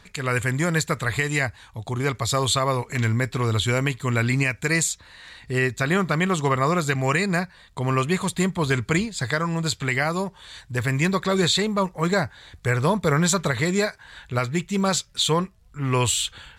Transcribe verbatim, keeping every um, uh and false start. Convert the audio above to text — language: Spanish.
que la defendió en esta tragedia ocurrida el pasado sábado en el metro de la Ciudad de México en la línea tres. Eh, salieron también los gobernadores de Morena, como en los viejos tiempos del P R I, sacaron un desplegado defendiendo a Claudia Sheinbaum. Oiga, perdón, pero en esta tragedia las víctimas son los